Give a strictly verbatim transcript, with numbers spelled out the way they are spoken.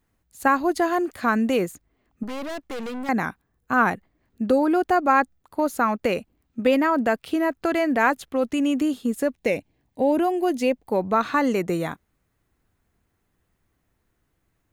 ᱥᱟᱦᱡᱟᱦᱟᱱ ᱠᱷᱟᱱᱫᱮᱥ, ᱵᱮᱨᱟᱨ ᱛᱮᱞᱮᱝᱜᱟᱱᱟ ᱟᱨ ᱫᱚᱣᱞᱚᱛᱟᱵᱟᱫ ᱠᱚ ᱥᱟᱣᱛᱮ ᱵᱮᱱᱟᱣ ᱫᱟᱠᱠᱷᱤᱱᱟᱛᱛᱚ ᱨᱮᱱ ᱨᱟᱡᱽᱯᱨᱚᱛᱤᱱᱤᱫᱷᱤ ᱦᱤᱥᱟᱹᱵᱛᱮ ᱳᱣᱨᱚᱝᱜᱚᱡᱮᱵ ᱠᱚ ᱵᱟᱦᱟᱞ ᱞᱮᱫᱮᱭᱟ ᱾